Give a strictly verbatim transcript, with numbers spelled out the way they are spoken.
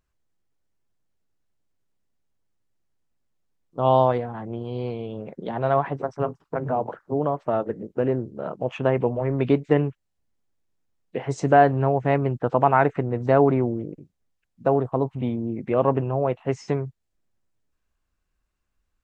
اه يعني يعني انا واحد مثلا بشجع برشلونه، فبالنسبه لي الماتش ده هيبقى مهم جدا. بحس بقى ان هو فاهم، انت طبعا عارف ان الدوري والدوري خلاص بي... بيقرب ان هو يتحسم.